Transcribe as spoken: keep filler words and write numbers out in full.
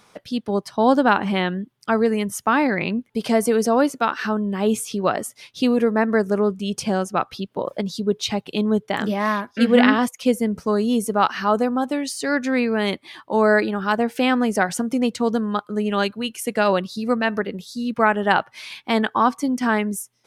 people told about him are really inspiring because it was always about how nice he was. He would remember little details about people and he would check in with them. Yeah. He mm-hmm. would ask his employees about how their mother's surgery went or, you know, how their families are, something they told him, you know, like weeks ago, and he remembered and he brought it up. And oftentimes